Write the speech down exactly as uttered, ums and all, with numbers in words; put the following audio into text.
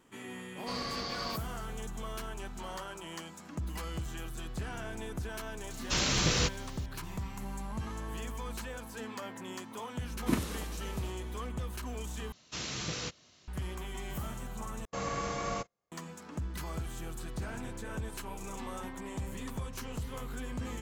Он тебя манит, манит, манит, твое сердце тянет, тянет, тянет к нему. В его сердце магнит, он лишь боль причинит, только вкус его винит. Манит, манит, твое сердце тянет, тянет, словно магнит. В его чувствах лимит.